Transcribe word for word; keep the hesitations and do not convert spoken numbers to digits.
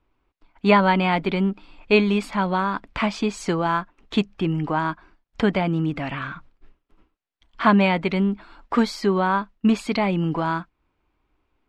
야완의 아들은 엘리사와 다시스와 기띔과 도다님이더라. 함의 아들은 구스와 미스라임과